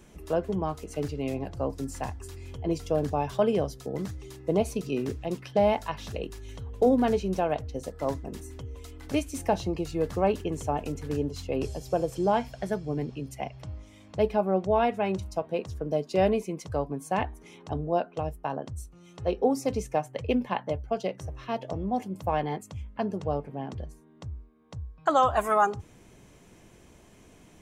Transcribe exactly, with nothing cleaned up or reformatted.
Global Markets Engineering at Goldman Sachs, and is joined by Holly Osborne, Vanessa Yu and Claire Ashley, all Managing Directors at Goldman's. This discussion gives you a great insight into the industry as well as life as a woman in tech. They cover a wide range of topics from their journeys into Goldman Sachs and work-life balance. They also discuss the impact their projects have had on modern finance and the world around us. Hello, everyone.